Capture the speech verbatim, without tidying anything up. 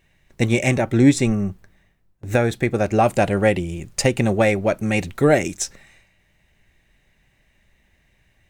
then you end up losing those people that love that already, taking away what made it great.